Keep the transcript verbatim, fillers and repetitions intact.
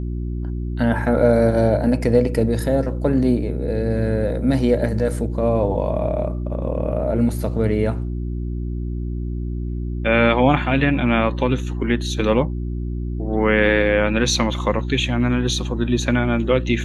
أنا ح- آه، أنا كذلك بخير. قل لي، آه، ما هي أهدافك و- المستقبلية؟ آه، هو أنا حاليا أنا طالب في كلية الصيدلة، وأنا لسه ما اتخرجتش، يعني أنا لسه فاضل لي سنة. أنا دلوقتي